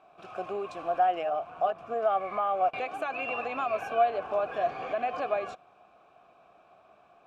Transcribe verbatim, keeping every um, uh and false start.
Kad uđemo dalje, otplivamo malo. Tek sad vidimo da imamo svoje ljepote, da ne treba ići.